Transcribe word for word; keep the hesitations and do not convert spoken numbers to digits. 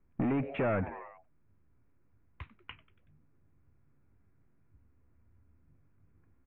Lake Chad.